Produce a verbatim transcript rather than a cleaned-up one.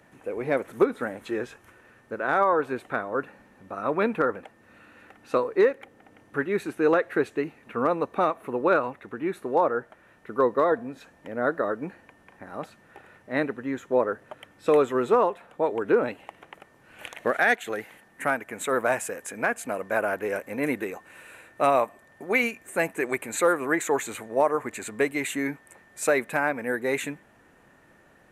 that we have at the Booth Ranch is that ours is powered by a wind turbine. So it produces the electricity to run the pump for the well to produce the water to grow gardens in our garden house and to produce water. So as a result, what we're doing, we're actually trying to conserve assets, and that's not a bad idea in any deal. Uh, we think that we conserve the resources of water, which is a big issue, save time in irrigation.